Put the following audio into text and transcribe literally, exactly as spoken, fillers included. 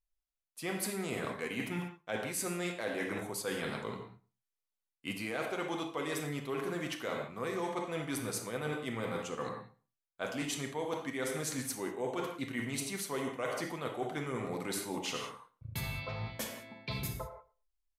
тем ценнее алгоритм, описанный Олегом Хусаеновым. Идеи автора будут полезны не только новичкам, но и опытным бизнесменам и менеджерам. Отличный повод переосмыслить свой опыт и привнести в свою практику накопленную мудрость лучших.